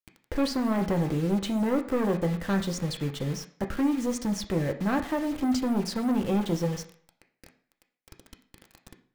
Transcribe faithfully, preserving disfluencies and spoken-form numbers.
Personal identity, reaching no further than consciousness reaches, a pre-existent spirit not having continued so many ages in a